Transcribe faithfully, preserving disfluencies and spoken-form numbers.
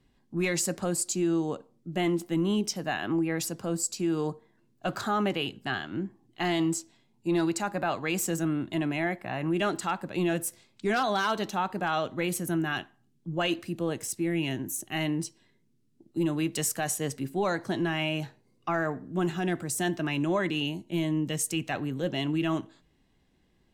We are supposed to bend the knee to them. We are supposed to accommodate them. And, you know, we talk about racism in America, and we don't talk about, you know, it's, you're not allowed to talk about racism that white people experience. And, you know, we've discussed this before. Clint and I are one hundred percent the minority in the state that we live in. We don't,